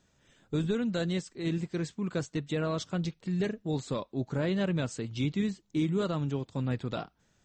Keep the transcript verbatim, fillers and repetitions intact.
Өздөрүн Донецк элдик республикасы деп жаралашкан жиктилер болсо, Украина армиясы жети жүз элүү адамын жоготконун айтууда.